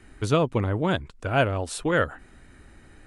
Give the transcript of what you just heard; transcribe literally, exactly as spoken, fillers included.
was up when I went, that I'll swear.